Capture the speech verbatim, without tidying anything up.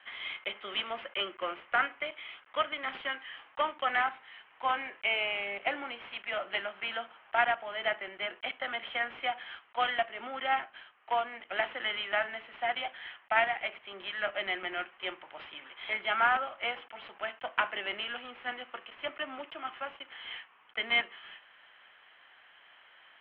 Estuvimos en constante coordinación con CONAF, con eh, el municipio de Los Vilos para poder atender esta emergencia con la premura, con la celeridad necesaria para extinguirlo en el menor tiempo posible. El llamado es, por supuesto, a prevenir los incendios porque siempre es mucho más fácil tener